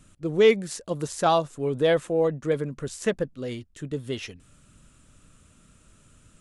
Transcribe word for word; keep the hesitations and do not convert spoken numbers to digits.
The Whigs of the South were therefore driven precipitately to division.